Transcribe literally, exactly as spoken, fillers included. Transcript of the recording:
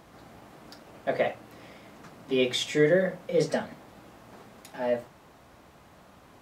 Okay, the extruder is done. I've